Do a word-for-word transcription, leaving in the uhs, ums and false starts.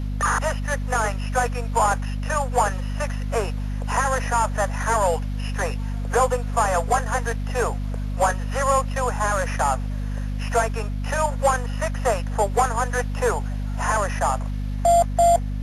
District nine, striking blocks two one six eight, Harrishoff at Harold Street. Building fire one hundred two, one oh two Harrishoff. Striking two one six eight for one hundred two Harrishoff.